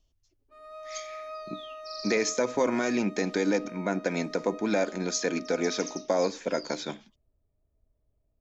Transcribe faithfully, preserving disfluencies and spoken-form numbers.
De esta forma, el intento de levantamiento popular en los territorios ocupados fracasó.